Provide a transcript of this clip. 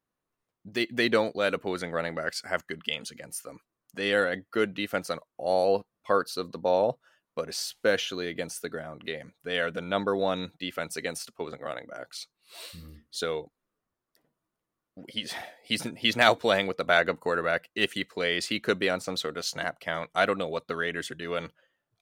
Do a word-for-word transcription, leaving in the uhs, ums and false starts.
they they don't let opposing running backs have good games against them. They are a good defense on all parts of the ball, but especially against the ground game. They are the number one defense against opposing running backs. Mm. So he's he's he's now playing with the backup quarterback. If he plays, he could be on some sort of snap count. I don't know what the Raiders are doing.